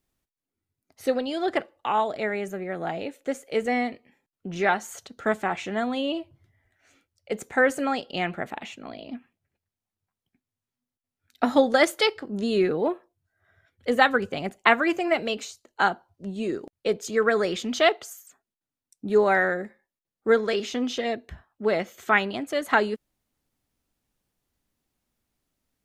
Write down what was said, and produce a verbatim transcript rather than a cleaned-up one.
So when you look at all areas of your life, this isn't just professionally, it's personally and professionally. A holistic view is everything. It's everything that makes up you. It's your relationships, your relationship with finances, how you